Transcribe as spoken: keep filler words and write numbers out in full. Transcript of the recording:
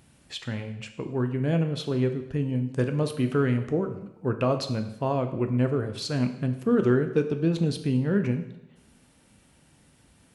strange, but were unanimously of opinion that it must be very important, or Dodson and Fogg would never have sent, and further, that the business being urgent,